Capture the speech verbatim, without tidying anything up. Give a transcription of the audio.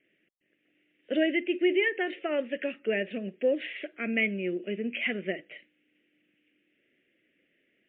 Roedd y digwyddiad ar ffordd y gogledd rhwng bws a menyw oedd yn cerdded.